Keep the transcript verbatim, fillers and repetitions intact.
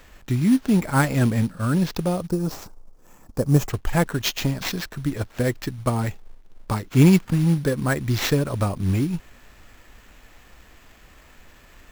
Do you think I am in earnest about this? That Mister Packard's chances could be affected by, by anything that might be said about me?